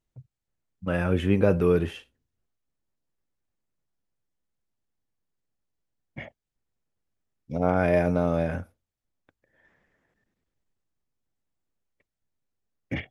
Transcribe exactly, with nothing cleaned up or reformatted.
É, os Vingadores. Ah, é, não, é.